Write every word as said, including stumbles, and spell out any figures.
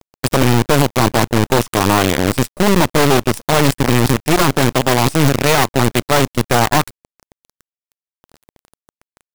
niin tehokkaampaa kuin koskaan aiemmin. Siis kulmapelutus, aistiminen, sen tilanteen tavallaan siihen reagointi, kaikki tää